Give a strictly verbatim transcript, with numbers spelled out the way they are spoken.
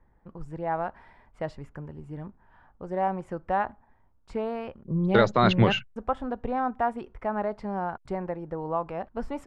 озрява, сега ще ви скандализирам, озрява мисълта, че няма, да станеш мъж. Започвам да приемам тази така наречена джендър идеология. В смисъл,